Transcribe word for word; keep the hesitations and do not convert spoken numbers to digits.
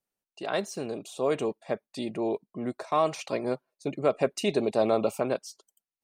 Die einzelnen Pseudopeptidoglycan-Stränge sind über Peptide miteinander vernetzt.